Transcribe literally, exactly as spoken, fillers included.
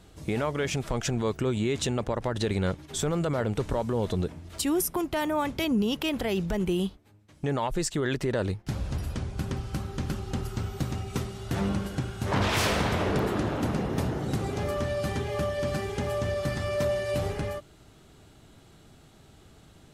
Inauguration function వర్క్లో ఏ చిన్న పొరపాటు జరిగినా సునంద మేడంతో ప్రాబ్లం అవుతుంది. చూసుకుంటాను అంటే నీకేంట్రా ఇబ్బంది? నేను ఆఫీస్కి వెళ్ళి తీరాలి.